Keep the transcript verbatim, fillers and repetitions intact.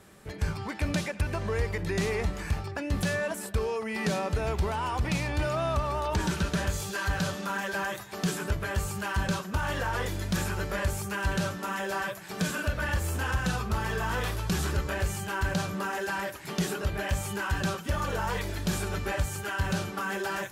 We can make it to the break of day and tell a story of the ground below. This is the best night of my life. This is the best night of my life. This is the best night of my life. This is the best night of my life. This is the best night of my life. This is the best night of your life. This is the best night of my life.